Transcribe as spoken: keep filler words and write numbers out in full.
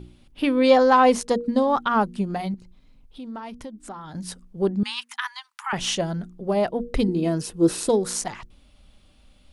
He realized that no argument he might advance would make an impression where opinions were so set.